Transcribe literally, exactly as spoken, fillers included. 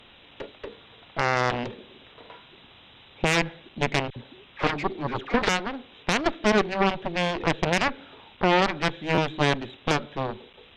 And here you can find it with a screwdriver, and if you want to be a submitter, or just use uh, this plug to